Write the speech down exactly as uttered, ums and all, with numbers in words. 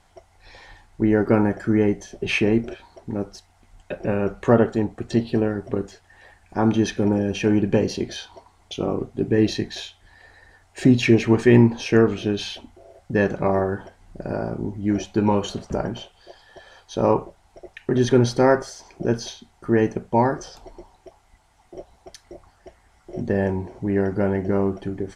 we are going to create a shape, not a product in particular, but I'm just going to show you the basics. So the basics features within services that are um, used the most of the times. So we're just going to start. Let's create a part. Then we are going to go to the